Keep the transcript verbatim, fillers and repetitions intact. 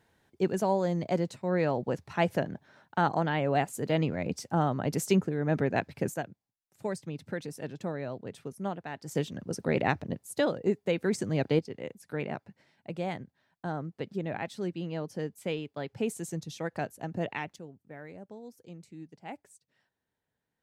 It was all in editorial with Python uh, on iOS at any rate. Um, I distinctly remember that because that forced me to purchase editorial, which was not a bad decision. It was a great app, and it's still, it, they've recently updated it. It's a great app again. Um, but, you know, actually being able to say, like, paste this into shortcuts and put actual variables into the text,